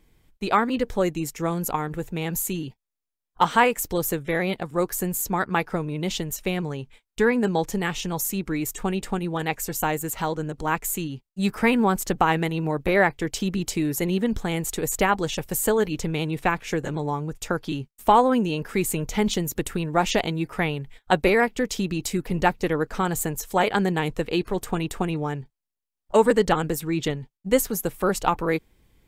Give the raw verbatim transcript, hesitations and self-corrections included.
The Army deployed these drones armed with MAM-C, a high-explosive variant of Roksun's smart micro-munitions family, during the multinational Seabreeze twenty twenty-one exercises held in the Black Sea. Ukraine wants to buy many more Bayraktar T B twos and even plans to establish a facility to manufacture them along with Turkey. Following the increasing tensions between Russia and Ukraine, a Bayraktar T B two conducted a reconnaissance flight on the ninth of April twenty twenty-one over the Donbas region. This was the first operation